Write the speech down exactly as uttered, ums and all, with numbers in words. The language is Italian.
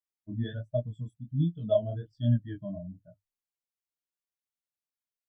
era stato sostituito da una versione più economica.